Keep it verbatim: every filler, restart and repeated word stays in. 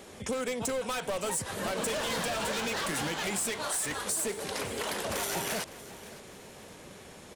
including two of my brothers. I'm taking you down to the nick, 'cause you make me sick, sick, sick.